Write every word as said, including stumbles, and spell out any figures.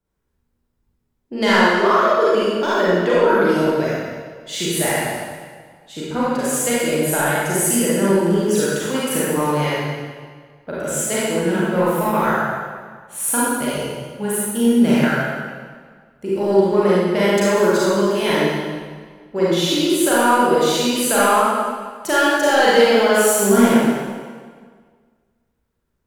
Now, why would the oven door be open? She said. She poked a stick inside to see that no leaves or twigs had blown in. But the stick would not go far. Something was in there. The old woman bent over to look in. When she saw what she saw, Tanta de la Slam